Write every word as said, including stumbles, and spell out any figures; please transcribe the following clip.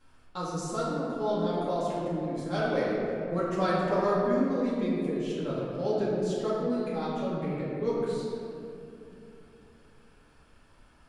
As a sudden call now calls for continuous headway, we're trying to cover real leaping fish and other halted and struggling catch on bait and hooks.